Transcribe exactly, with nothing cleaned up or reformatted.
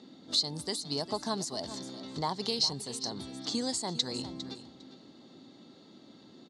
Options this vehicle comes with: navigation system, keyless entry,